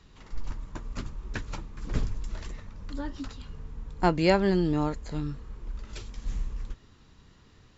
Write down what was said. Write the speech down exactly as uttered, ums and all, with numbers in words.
Объявлен мертвым.